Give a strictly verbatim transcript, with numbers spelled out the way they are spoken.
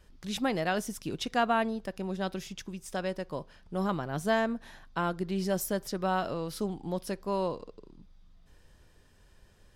Když mají nerealistické očekávání, tak je možná trošičku víc stavět jako nohama na zem, a když zase třeba jsou moc jako